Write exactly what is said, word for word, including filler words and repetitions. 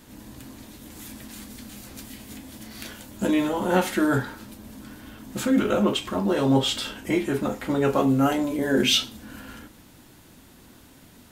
And you know, after, I figured it out, it's probably almost eight, if not coming up on nine years